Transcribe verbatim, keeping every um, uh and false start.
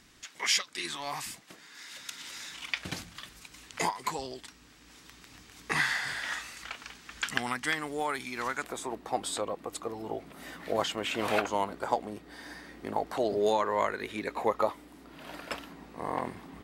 We'll shut these off. Hot and cold. And when I drain the water heater, I got this little pump set up that's got a little washing machine hose on it to help me, you know, pull the water out of the heater quicker. Um,